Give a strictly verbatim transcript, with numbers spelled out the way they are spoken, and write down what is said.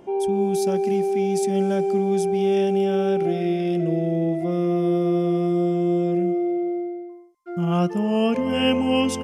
Su sacrificio en la cruz viene a renovar. Adoremos